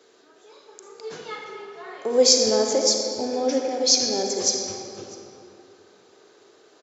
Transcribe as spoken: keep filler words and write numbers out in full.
восемнадцать умножить на восемнадцать